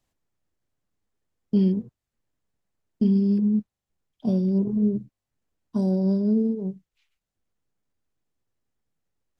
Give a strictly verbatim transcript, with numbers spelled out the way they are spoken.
음, 음, 어, 어,